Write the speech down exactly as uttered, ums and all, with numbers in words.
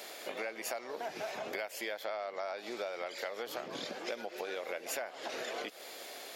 realizarlo. Gracias a la ayuda de la alcaldesa lo hemos podido realizar.